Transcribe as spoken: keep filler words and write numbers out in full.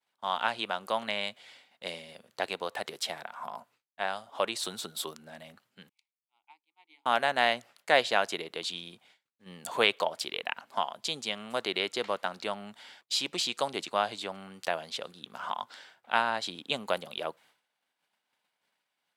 哦啊，希望讲呢，诶，大家无踢到车啦吼，啊，互你顺顺顺安尼，嗯。好、哦，咱来介绍一个，就是嗯，回顾一下啦。吼、哦，之前我伫咧节目当中，时不时讲着一寡迄种台湾俗语嘛，吼、哦，啊是应观众要。